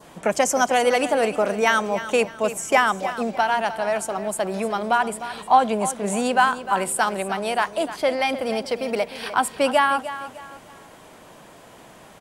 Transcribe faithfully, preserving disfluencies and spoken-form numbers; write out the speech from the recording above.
Il processo naturale della vita lo ricordiamo che possiamo imparare attraverso la mostra di Human Bodies. Oggi in esclusiva Alessandro in maniera eccellente ed ineccepibile ha spiegato